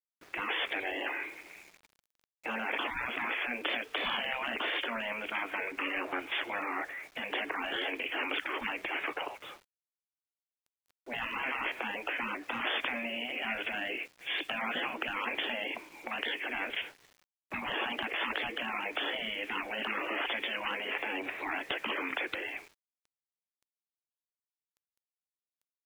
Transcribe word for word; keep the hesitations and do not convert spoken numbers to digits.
destiny. It allows us into tail extremes of imbalance where integration becomes quite difficult. We might think that destiny is a spiritual guarantee, which it is. But we think it's such a guarantee that we don't have to do anything for it to come to be.